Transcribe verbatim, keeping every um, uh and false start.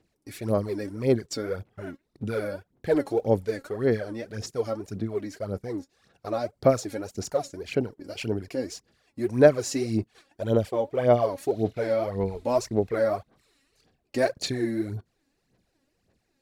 if you know what I mean, they've made it to the pinnacle of their career, and yet they're still having to do all these kind of things. And I personally think that's disgusting. It shouldn't be. That shouldn't be the case. You'd never see an N F L player or a football player or a basketball player get to